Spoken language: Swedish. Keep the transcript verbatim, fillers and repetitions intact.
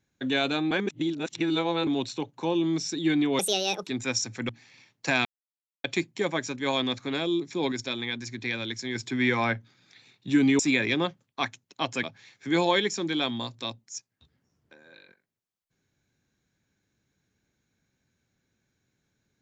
Den med bilden till mot Stockholms juniorserie och intresse för dem. Jag tycker faktiskt att vi har en nationell frågeställning att diskutera liksom just hur vi gör juniorserierna attraktiva. För vi har ju liksom dilemmat att